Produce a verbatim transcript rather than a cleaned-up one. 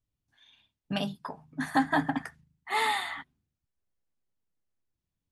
México.